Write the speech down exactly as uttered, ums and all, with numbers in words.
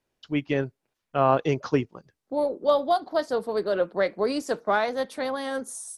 weekend uh, in Cleveland. Well, well, one question before we go to break. Were you surprised that Trey Lance